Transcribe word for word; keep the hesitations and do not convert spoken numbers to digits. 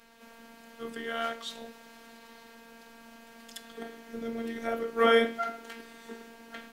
of the axle. And then when you have it right,